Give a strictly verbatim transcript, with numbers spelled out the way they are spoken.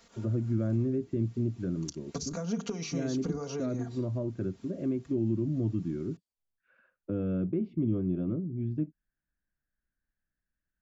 daha güvenli ve temkinli planımız olsun. Скажи, кто еще yani есть приложение? Biz buna halk arasında emekli olurum modu diyoruz. beş milyon liranın yüzde